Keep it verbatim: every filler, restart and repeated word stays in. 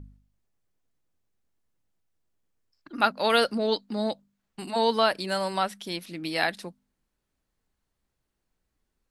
Bak orada Mo Mo Muğla inanılmaz keyifli bir yer. Çok